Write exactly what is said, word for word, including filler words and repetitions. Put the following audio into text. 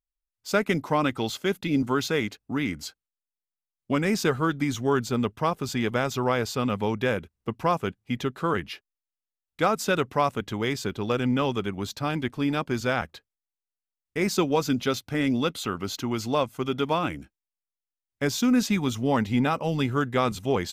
Second Chronicles fifteen verse eight reads, When Asa heard these words and the prophecy of Azariah son of Oded, the prophet, he took courage. God sent a prophet to Asa to let him know that it was time to clean up his act. Asa wasn't just paying lip service to his love for the divine. As soon as he was warned, he not only heard God's voice,